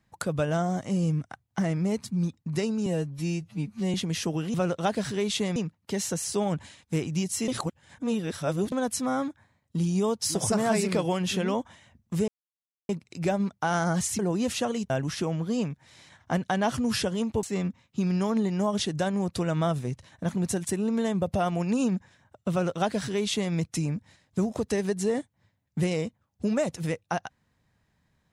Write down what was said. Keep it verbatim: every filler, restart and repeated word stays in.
קבלה, האמת, די מיידית, מפני שמשוררים, אבל רק אחרי שהם כססון ועידית צריך מרחבים על עצמם להיות סוכני הזיכרון שלו, וגם הסיפור, אי אפשר להתעלו שאומרים, אנחנו שרים פה המנון לנוער שדנו אותו למוות, אנחנו מצלצלים להם בפעמונים, אבל רק אחרי שהם מתים, והוא כותב את זה, והוא מת, ו...